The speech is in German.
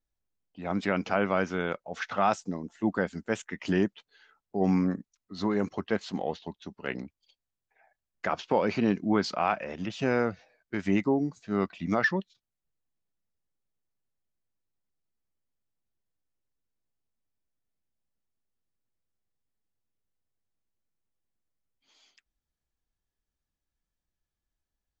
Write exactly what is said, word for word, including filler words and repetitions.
Die haben sich dann teilweise auf Straßen und Flughäfen festgeklebt, um so ihren Protest zum Ausdruck zu bringen. Gab es bei euch in den U S A ähnliche Bewegungen für Klimaschutz?